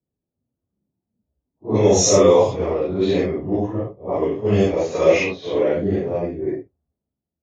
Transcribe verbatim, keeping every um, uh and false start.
On commence alors vers la deuxième boucle par le premier passage sur la ligne d'arrivée.